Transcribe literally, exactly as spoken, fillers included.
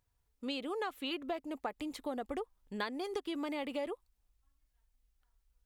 మీరు నా ఫీడ్ బ్యాక్ని పట్టించుకోనప్పుడు నన్నెందుకు ఇమ్మని అడిగారు?